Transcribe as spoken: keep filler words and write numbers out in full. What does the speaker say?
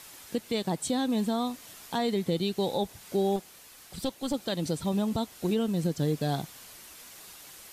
그때 같이 하면서 아이들 데리고 업고 구석구석 다니면서 서명 받고 이러면서 저희가